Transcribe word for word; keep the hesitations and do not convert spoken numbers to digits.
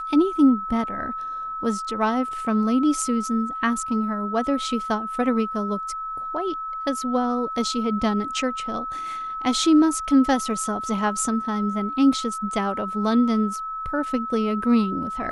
Anything better was derived from Lady Susan's asking her whether she thought Frederica looked quite as well as she had done at Churchill, as she must confess herself to have sometimes an anxious doubt of London's perfectly agreeing with her.